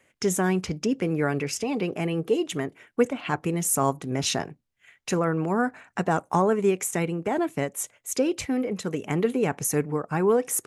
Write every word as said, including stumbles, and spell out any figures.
designed to deepen your understanding and engagement with the Happiness Solved mission. To learn more about all of the exciting benefits, stay tuned until the end of the episode where I will explain